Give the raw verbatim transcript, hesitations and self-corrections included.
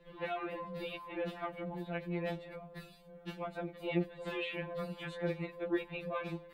Now in deep in as comfortable as I can get into. Once I'm in position, I'm just gonna hit the repeat button.